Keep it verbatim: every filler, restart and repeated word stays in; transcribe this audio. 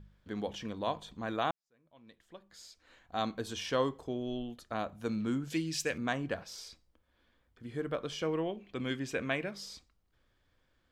I've been watching a lot. My last thing on Netflix um, is a show called uh, The Movies That Made Us. Have you heard about this show at all? The Movies That Made Us?